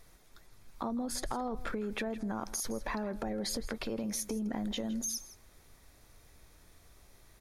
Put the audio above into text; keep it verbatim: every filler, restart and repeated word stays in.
Almost all pre-dreadnoughts were powered by reciprocating steam engines.